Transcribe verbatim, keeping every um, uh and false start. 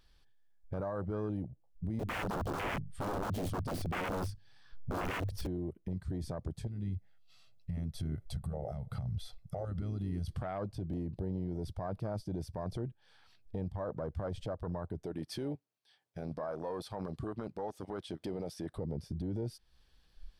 At our ability, we for individuals with disabilities, we look to increase opportunity and to, to grow outcomes. Our ability is proud to be bringing you this podcast. It is sponsored in part by Price Chopper Market thirty-two and by Lowe's Home Improvement, both of which have given us the equipment to do this.